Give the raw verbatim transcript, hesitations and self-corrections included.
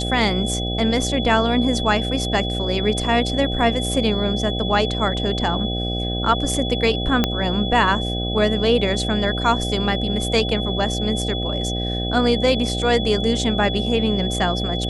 best friends, and Mister Dowler and his wife respectfully retired to their private sitting rooms at the White Hart Hotel, opposite the great pump room, Bath, where the waiters from their costume might be mistaken for Westminster boys, only they destroyed the illusion by behaving themselves much